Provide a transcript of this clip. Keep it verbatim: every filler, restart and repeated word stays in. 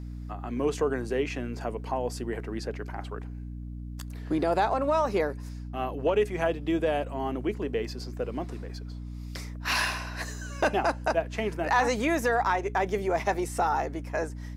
Uh, most organizations have a policy where you have to reset your password. We know that one well here. Uh, what if you had to do that on a weekly basis instead of a monthly basis? Now, that changed that. As a user, I, I give you a heavy sigh because